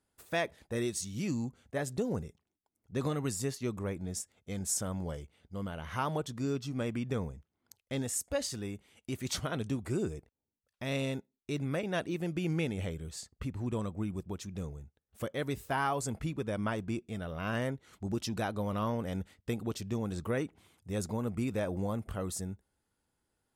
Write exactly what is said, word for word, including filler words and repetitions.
fact that it's you that's doing it. They're going to resist your greatness in some way, no matter how much good you may be doing. And especially if you're trying to do good. And it may not even be many haters, people who don't agree with what you're doing. For every thousand people that might be in a line with what you got going on and think what you're doing is great, there's going to be that one person